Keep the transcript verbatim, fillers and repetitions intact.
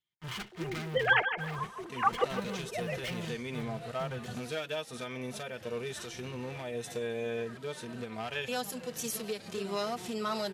Aceste tehnici de minimă apărare. În ziua de astăzi, amenințarea teroristă și nu numai este deosebit de mare. Eu sunt puțin subiectivă, fiind mamă